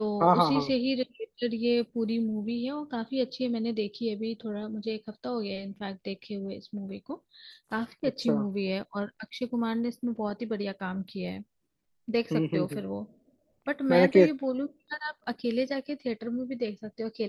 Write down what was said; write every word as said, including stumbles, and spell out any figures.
तो हाँ हाँ उसी हाँ। से ही रिलेटेड ये पूरी मूवी है और काफी अच्छी है। मैंने देखी है अभी, थोड़ा मुझे एक हफ्ता हो गया है इनफैक्ट देखे हुए इस मूवी को। काफी अच्छी अच्छा। मूवी है और अक्षय कुमार ने इसमें बहुत ही बढ़िया काम किया है। देख हम्म सकते हम्म हो हम्म। फिर वो। बट मैंने मैं तो कि ये बोलूँ यार, आप अकेले जाके थिएटर में भी देख सकते हो,